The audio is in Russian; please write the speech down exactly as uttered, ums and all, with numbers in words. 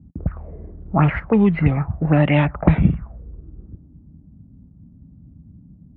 А студио зарядка.